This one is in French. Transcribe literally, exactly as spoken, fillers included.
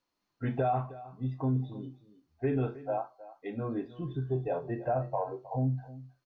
Plus tard, Visconti Venosta est nommé sous-secrétaire d'État par le comte.